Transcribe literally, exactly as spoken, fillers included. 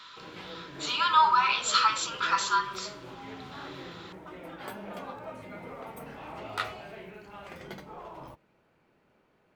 Do you know where is Hai-Sing Crescent?